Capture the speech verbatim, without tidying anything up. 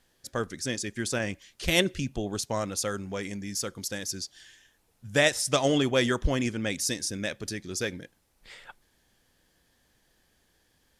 It's perfect sense. If you're saying, can people respond a certain way in these circumstances? That's the only way your point even made sense in that particular segment.